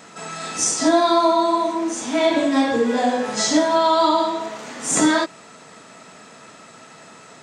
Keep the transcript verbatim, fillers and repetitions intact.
Stones hanging at the love show.